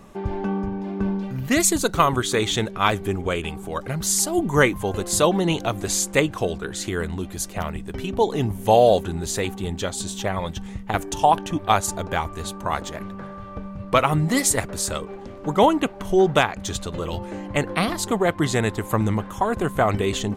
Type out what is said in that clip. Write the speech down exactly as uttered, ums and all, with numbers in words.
This is a conversation I've been waiting for, and I'm so grateful that so many of the stakeholders here in Lucas County, the people involved in the Safety and Justice Challenge, have talked to us about this project. But on this episode, we're going to pull back just a little and ask a representative from the MacArthur Foundation